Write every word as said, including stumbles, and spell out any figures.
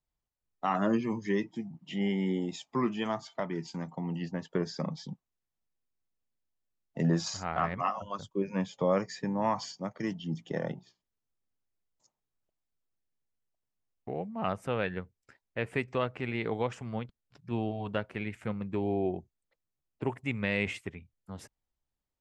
arranja um jeito de explodir nossa cabeça, né? Como diz na expressão, assim. Eles Ah, é amarram umas massa. coisas na história que você, nossa, não acredito que era isso. Pô, massa, velho. É feito aquele. Eu gosto muito do daquele filme do Truque de Mestre. Não sei